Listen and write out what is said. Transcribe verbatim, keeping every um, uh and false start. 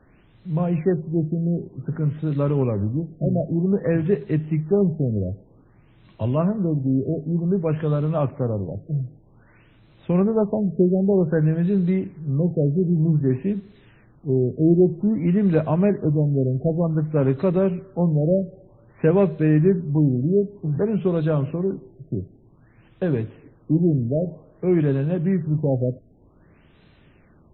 maişet geçimi sıkıntıları olabilir. Ama ilmi elde ettikten sonra Allah'ın verdiği o ilmi başkalarına aktarırlar. Sonunda da sanki Peygamber Efendimiz'in bir mesajı, bir müjdesi, e, öğrettiği ilimle amel edenlerin kazandıkları kadar onlara sevap verilir buyuruyor. Benim soracağım soru şu. Evet, ilim var, öğrenene büyük mükafat.